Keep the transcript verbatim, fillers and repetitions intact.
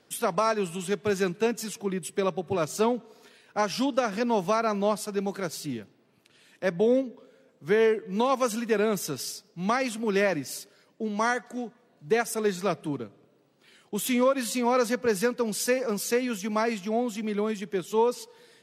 Os trabalhos dos representantes escolhidos pela população ajudam a renovar a nossa democracia. É bom ver novas lideranças, mais mulheres, um marco dessa legislatura. Os senhores e senhoras representam anseios de mais de onze milhões de pessoas